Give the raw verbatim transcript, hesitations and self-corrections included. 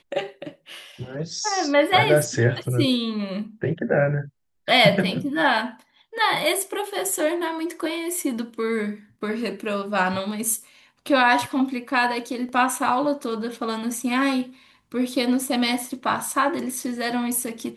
É, Mas mas vai é dar isso, certo, né? assim. Tem que dar, né? É, tem que dar. Não, esse professor não é muito conhecido por, por reprovar, não, mas o que eu acho complicado é que ele passa a aula toda falando assim, ai, porque no semestre passado eles fizeram isso aqui